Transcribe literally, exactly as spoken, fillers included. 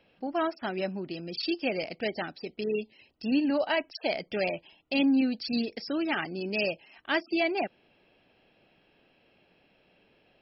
ပူးပေါင်းဆောင်ရွက်မှုတွေမရှိခဲ့တဲ့အတွက်ကြောင့်ဖြစ်ပြီးဒီလိုအပ်ချက်အတွက် အန် ယူ ဂျီ အစိုးရအနေနဲ့အာဆီယံနဲ့